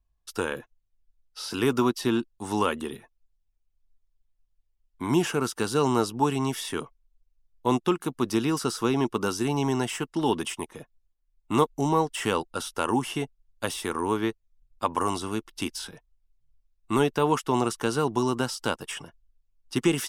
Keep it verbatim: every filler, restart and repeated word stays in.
Стая. Следователь в лагере. Миша рассказал на сборе не все. Он только поделился своими подозрениями насчет лодочника, но умолчал о старухе, о Серове, о бронзовой птице. Но и того, что он рассказал, было достаточно. Теперь все